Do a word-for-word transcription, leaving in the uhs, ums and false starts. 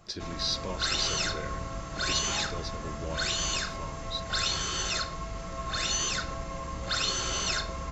relatively sparsely settled area. The district does have a wide number of farms.